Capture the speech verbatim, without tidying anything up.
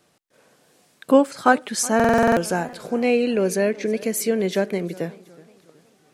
گفت خاک تو سرت لوزر، خون این لوزر جون کسیو نجات نمیده.